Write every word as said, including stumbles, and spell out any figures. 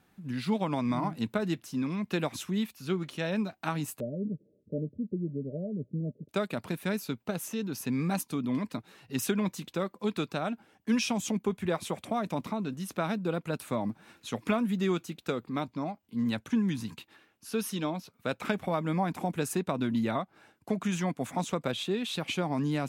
du jour au lendemain, mmh. et pas des petits noms. Taylor Swift, The Weeknd, Harry Styles. Pour ne plus payer de droits, le client TikTok a préféré se passer de ces mastodontes. Et selon TikTok, au total, une chanson populaire sur trois est en train de disparaître de la plateforme. Sur plein de vidéos TikTok, maintenant, il n'y a plus de musique. Ce silence va très probablement être remplacé par de l'I A. Conclusion pour François Paché, chercheur en I A